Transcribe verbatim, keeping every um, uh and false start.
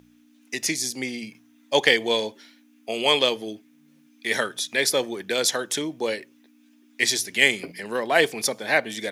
it teaches me, okay, well, on one level, it hurts. Next level, it does hurt too, but it's just a game. In real life, when something happens, you got